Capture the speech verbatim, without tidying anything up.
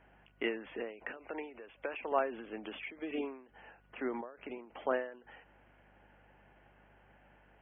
is a company that specializes in distributing through a marketing plan